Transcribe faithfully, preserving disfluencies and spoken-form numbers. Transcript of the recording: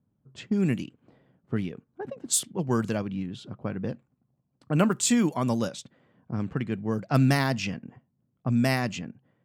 opportunity for you. I think that's a word that I would use uh, quite a bit. Uh, number two on the list, um, pretty good word, imagine. Imagine.